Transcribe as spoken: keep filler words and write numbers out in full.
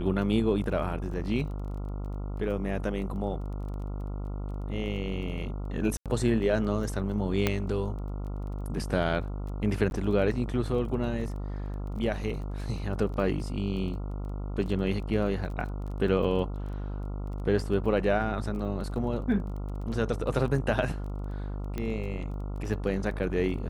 algún amigo y trabajar desde allí, pero me da también como eh, esa posibilidad, ¿no? De estarme moviendo, de estar en diferentes lugares. Incluso alguna vez viajé a otro país y pues yo no dije que iba a viajar, ah, pero pero estuve por allá. O sea, no es como, o sea, otras, otras ventajas que, que se pueden sacar de ahí.